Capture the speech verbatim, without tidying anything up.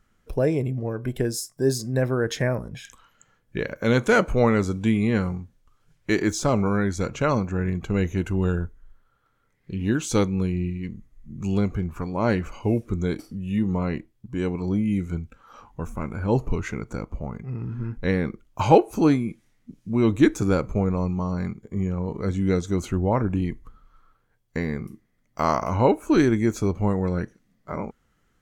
play anymore because there's never a challenge. Yeah, and at that point, as a D M, it, it's time to raise that challenge rating to make it to where you're suddenly limping for life, hoping that you might be able to leave and or find a health potion at that point. Mm-hmm. And hopefully we'll get to that point on mine, you know, as you guys go through Waterdeep. And uh, hopefully it'll get to the point where, like, I don't